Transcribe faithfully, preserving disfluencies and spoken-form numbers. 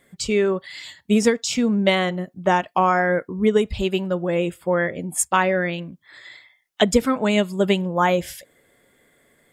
to, these are two men that are really paving the way for inspiring a different way of living life.